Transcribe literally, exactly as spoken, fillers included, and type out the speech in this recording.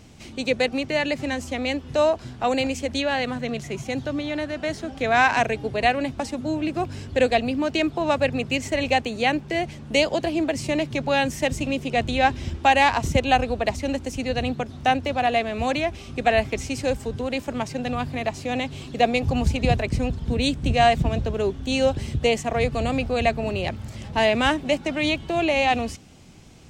y que permite darle financiamiento a una iniciativa de más de mil seiscientos millones de pesos que va a recuperar un espacio público, pero que al mismo tiempo va a permitir ser el gatillante de otras inversiones que puedan ser significativas para hacer la recuperación de este sitio tan importante para la memoria y para el ejercicio de futuro y formación de nuevas generaciones, y también como sitio de atracción turística, de fomento productivo, de desarrollo económico de la comunidad. Además de este proyecto, le anuncio